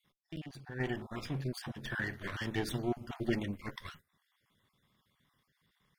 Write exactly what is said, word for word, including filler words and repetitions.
He is buried in Washington Cemetery behind his old building in Brooklyn.